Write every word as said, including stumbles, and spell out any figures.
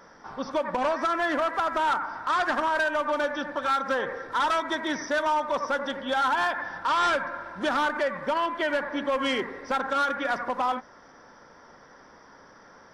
उसको भरोसा नहीं होता था। आज हमारे लोगों ने जिस प्रकार से आरोग्य की सेवाओं को सज्ज किया है, आज बिहार के गांव के व्यक्ति को भी सरकार की अस्पताल